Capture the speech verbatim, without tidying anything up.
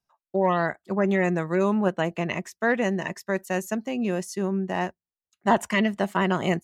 Or when you're in the room with like an expert and the expert says something, you assume that that's kind of the final answer